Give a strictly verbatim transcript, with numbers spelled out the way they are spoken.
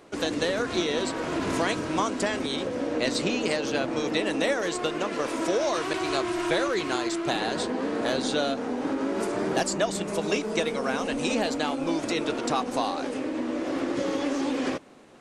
And there is Frank Montagny as he has uh, moved in, and there is the number four making a very nice pass as uh, that's Nelson Philippe getting around, and he has now moved into the top five.